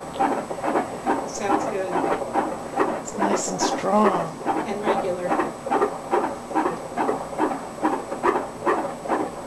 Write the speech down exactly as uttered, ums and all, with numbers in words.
Sounds good. It's nice and strong. And regular.